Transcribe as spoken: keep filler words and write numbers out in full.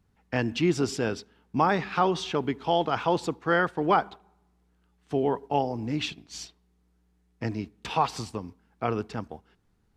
And Jesus says, my house shall be called a house of prayer for what? For all nations. And he tosses them out of the temple.